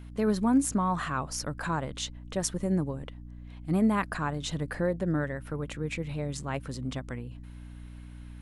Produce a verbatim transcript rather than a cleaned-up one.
There was one small house or cottage just within the wood, and in that cottage had occurred the murder for which Richard Hare's life was in jeopardy.